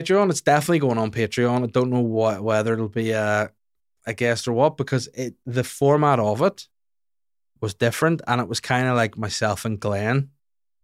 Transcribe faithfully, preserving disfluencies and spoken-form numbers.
Patreon. It's definitely going on Patreon. I don't know what whether it'll be a, a guest or what, because it the format of it was different, and it was kind of like myself and Glenn